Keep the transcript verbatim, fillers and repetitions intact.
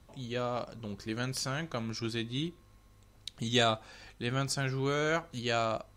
il y a donc les vingt-cinq, comme je vous ai dit. Il y a les vingt-cinq joueurs, il y a